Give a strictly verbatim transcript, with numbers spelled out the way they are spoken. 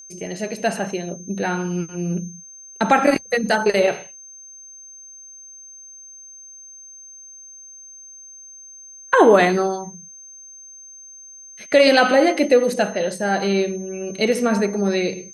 Cristian? O sea, ¿qué estás haciendo? En plan, aparte de intentar leer. Ah, bueno. Claro, ¿y en la playa qué te gusta hacer? O sea, em, ¿eres más de como de